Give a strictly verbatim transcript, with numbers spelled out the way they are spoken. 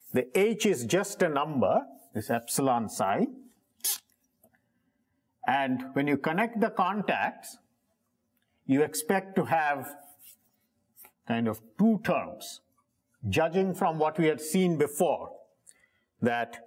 The h is just a number, this epsilon psi. And when you connect the contacts, you expect to have kind of two terms, judging from what we had seen before, that